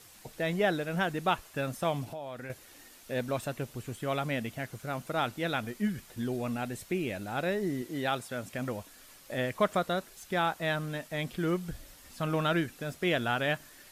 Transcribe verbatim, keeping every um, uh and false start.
Och den gäller den här debatten som har eh, blossat upp på sociala medier, kanske framförallt gällande utlånade spelare i, i Allsvenskan då. Eh, kortfattat, ska en, en klubb som lånar ut en spelare